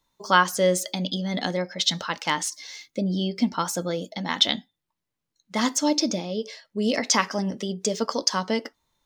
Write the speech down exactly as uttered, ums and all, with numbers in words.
classes, and even other Christian podcasts than you can possibly imagine. That's why today we are tackling the difficult topic